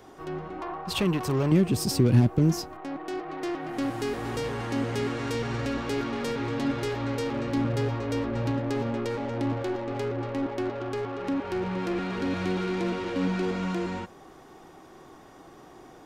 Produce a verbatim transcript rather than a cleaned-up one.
Let's change it to linear just to see what happens.